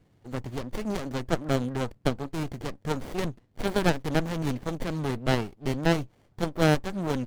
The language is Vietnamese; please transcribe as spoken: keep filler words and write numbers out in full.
và thực hiện trách nhiệm với cộng đồng được tổng công ty thực hiện thường xuyên trong giai đoạn từ năm hai nghìn không trăm mười bảy đến nay thông qua các nguồn